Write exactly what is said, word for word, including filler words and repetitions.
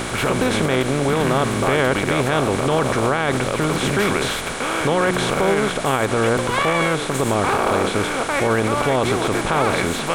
But this maiden will not bear to be handled, nor dragged through the streets, nor exposed either at the corners of the marketplaces or in the closets of palaces,